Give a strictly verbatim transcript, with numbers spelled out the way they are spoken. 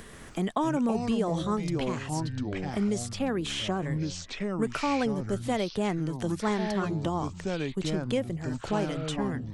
An automobile, An automobile honked past, honked and Miss Terry shuddered, Miss Terry recalling shudders, the pathetic end of the Flanton dog, which had given her quite a turn.